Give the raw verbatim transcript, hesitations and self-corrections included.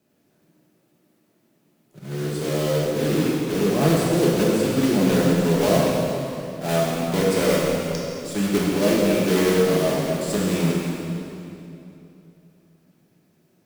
There's uh, the line is full. There's a pretty one there for a while. Um, but uh, so you can right in there, uh, sending